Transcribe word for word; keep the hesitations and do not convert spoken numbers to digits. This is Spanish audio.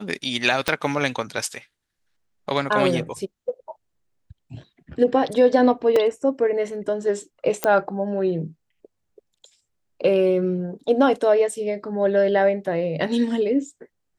¿Y la otra cómo la encontraste? O bueno, Ah, ¿cómo bueno, llegó? sí. Lupa, yo ya no apoyo esto, pero en ese entonces estaba como muy... em, y no, y todavía sigue como lo de la venta de animales.